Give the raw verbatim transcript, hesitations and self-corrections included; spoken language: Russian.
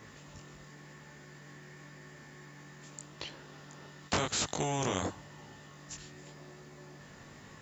так скоро